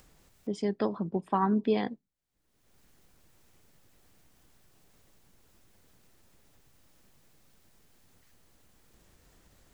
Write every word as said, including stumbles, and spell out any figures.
这些都很不方便。